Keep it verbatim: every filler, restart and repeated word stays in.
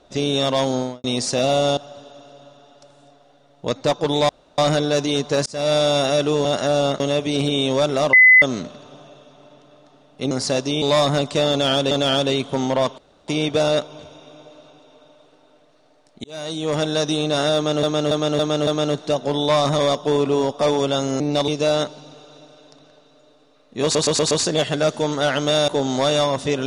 كثيرا ونساء واتقوا الله الذي تساءلون به والأرحام إن سدي الله كان عليكم رقيبا يا أيها الذين آمنوا آمنوا آمنوا آمنوا آمنوا اتقوا الله وقولوا قولا سديدا يصلح لكم أعمالكم ويغفر